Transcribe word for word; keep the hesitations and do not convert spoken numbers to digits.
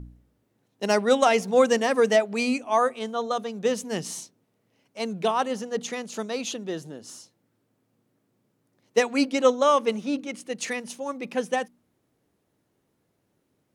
And I realize more than ever that we are in the loving business. And God is in the transformation business. That we get to love and He gets to transform, because that's